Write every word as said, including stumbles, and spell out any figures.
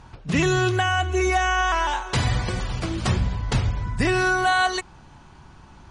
दिल ना दिया दिल